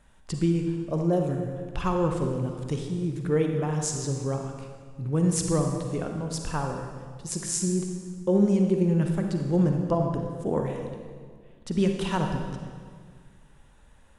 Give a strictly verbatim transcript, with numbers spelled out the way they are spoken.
to be a lever powerful enough to heave great masses of rock, and when sprung to the utmost power, to succeed only in giving an affected woman a bump in the forehead, to be a catapult